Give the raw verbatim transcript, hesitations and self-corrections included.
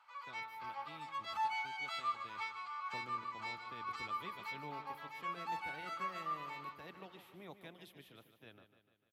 צבאית, מחתרתית יותר בכל מיני מקומות בתל אביב, אפילו כסוג של לתעד לא רשמי או כן רשמי של הסצנה.